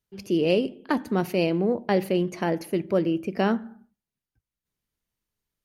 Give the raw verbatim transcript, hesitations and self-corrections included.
tiegħi qatt ma fehmu għalfejn dħalt fil-politika.